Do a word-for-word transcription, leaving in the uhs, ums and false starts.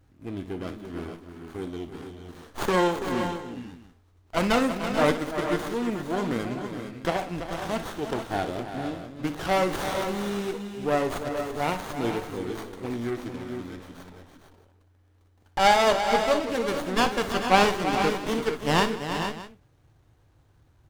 let me go back to Europe for a little bit. So, um, another, uh, the Brazilian woman got in touch with Okada because he was a classmate of hers twenty years ago. Uh, for something that's not that surprising, because in Japan,